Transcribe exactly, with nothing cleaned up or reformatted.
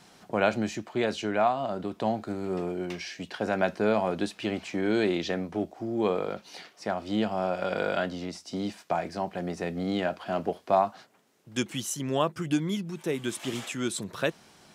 Voilà, je me suis pris à ce jeu-là, d'autant que euh, je suis très amateur de spiritueux et j'aime beaucoup euh, servir euh, un digestif, par exemple, à mes amis après un bon repas. Depuis six mois, plus de mille bouteilles de spiritueux sont prêtes.